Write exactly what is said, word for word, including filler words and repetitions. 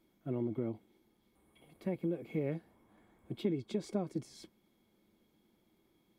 and on the grill. Take a look here, the chili's just started to